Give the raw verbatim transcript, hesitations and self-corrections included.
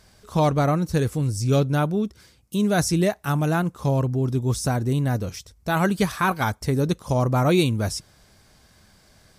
کاربران تلفن زیاد نبود، این وسیله عملاً کاربرد گسترده‌ای نداشت، در حالی که هر قدر تعداد کاربرای این وسیله